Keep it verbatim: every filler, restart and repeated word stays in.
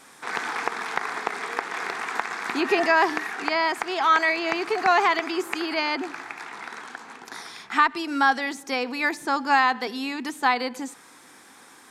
You can go, yes, we honor you. You can go ahead and be seated. Happy Mother's Day. We are so glad that you decided to